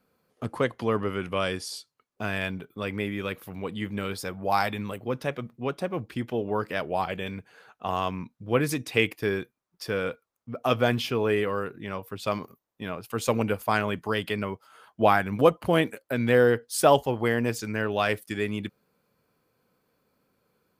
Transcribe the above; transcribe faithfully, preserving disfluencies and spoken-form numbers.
a quick blurb of advice and like maybe like from what you've noticed at Wyden, like what type of what type of people work at Wyden? Um, what does it take to to eventually, or you know, for some, you know, for someone to finally break into Wyden? What point in their self awareness in their life do they need to